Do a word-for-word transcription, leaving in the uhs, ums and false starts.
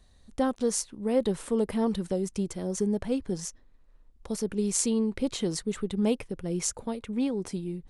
Doubtless read a full account of those details in the papers, possibly seen pictures which would make the place quite real to you.